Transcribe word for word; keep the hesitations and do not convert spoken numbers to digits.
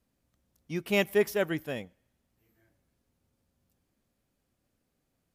You can't fix everything.